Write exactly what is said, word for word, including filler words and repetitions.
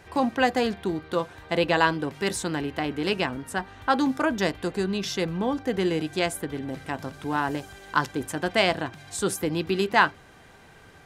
completa il tutto, regalando personalità ed eleganza ad un progetto che unisce molte delle richieste del mercato attuale: altezza da terra, sostenibilità,